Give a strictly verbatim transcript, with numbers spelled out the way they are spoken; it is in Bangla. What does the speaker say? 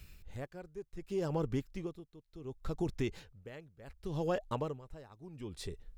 হ্যাকারদের থেকে আমার ব্যক্তিগত তথ্য রক্ষা করতে ব্যাঙ্ক ব্যর্থ হওয়ায় আমার মাথায় আগুন জ্বলছে।